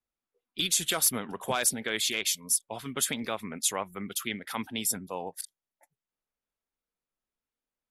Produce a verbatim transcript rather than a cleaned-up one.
Each adjustment requires negotiations, often between governments rather than between the companies involved.